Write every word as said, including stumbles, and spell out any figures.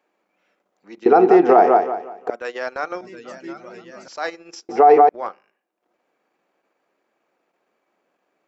Vigilante Drive. Kadayanalo Science Drive one.